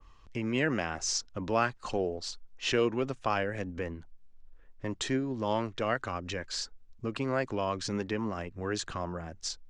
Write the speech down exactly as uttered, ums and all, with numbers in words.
A mere mass of black coals showed where the fire had been, and two long dark objects, looking like logs in the dim light, were his comrades.